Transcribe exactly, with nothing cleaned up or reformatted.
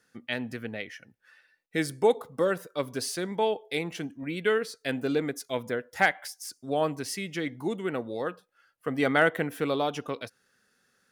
and divination. His book, Birth of the Symbol, Ancient Readers and the Limits of Their Texts, won the C J Goodwin Award from the American Philological Association